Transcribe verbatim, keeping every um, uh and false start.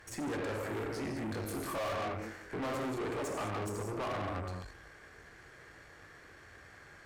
Sie nett dafür, sie Winter zu tragen, wenn man sowieso etwas anderes darüber anhat.